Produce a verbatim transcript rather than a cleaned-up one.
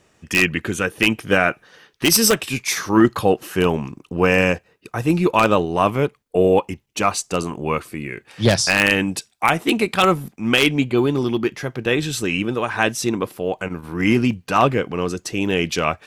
did, because I think that this is like a true cult film where I think you either love it or it just doesn't work for you. Yes. And I think it kind of made me go in a little bit trepidatiously, even though I had seen it before and really dug it when I was a teenager.